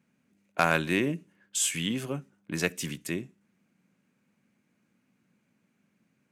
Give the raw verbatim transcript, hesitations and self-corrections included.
à aller suivre les activités